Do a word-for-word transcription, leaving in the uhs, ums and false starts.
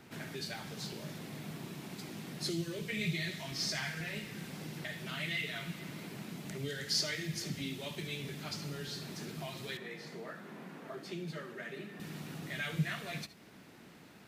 at this Apple store. So we're opening again on Saturday at nine A M and we're excited to be welcoming the customers to the Causeway Bay store. Our teams are ready, and I would now like to